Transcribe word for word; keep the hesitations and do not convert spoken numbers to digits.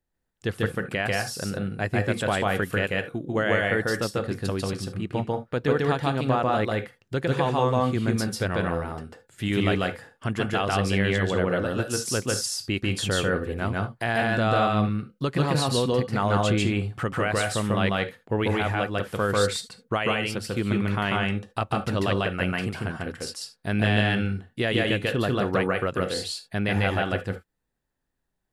different, different guests, guests and, and I think I that's, that's why I forget, forget where, where I heard stuff, stuff because it's always different people. people. But they were, but they were talking, talking about, about like, look at how, how long humans, humans have been around. around. Few like, like one hundred thousand years, years or whatever. Let's, let's, let's, let's be conservative, you know? You know? And um, look at look how, how slow technology progressed from like where we have like, like the first writings of humankind up until like, like the nineteen hundreds. And then, yeah, you, yeah, you get, get to like the Wright brothers. And they had like their